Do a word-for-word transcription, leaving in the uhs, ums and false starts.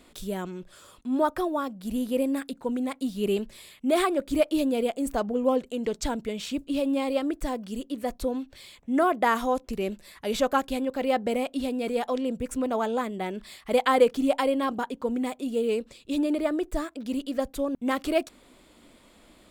kia mwaka wa ngiri igĩrĩ na ikũmi na igĩrĩ nĩ hanyũkire ihenya rĩa Istanbul World Indoor Championship ihenya rĩa mita ngiri ithatũ no ndahotire. Agĩcoka akĩhanyũka rĩa mbere ihenya rĩa Olympics mwena wa London harĩa arĩkirie arĩ namba ikũmi na igĩrĩ ihenya-inĩ rĩa mita ngiri ithatũ na akĩrĩkia